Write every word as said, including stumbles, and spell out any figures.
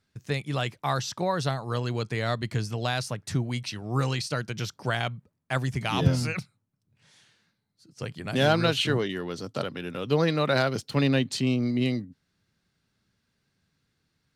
think like our scores aren't really what they are because the last like two weeks you really start to just grab everything opposite. Yeah. So it's like you're not. Yeah, I'm not sure what year it was. I thought I made a note. The only note I have is twenty nineteen. Me and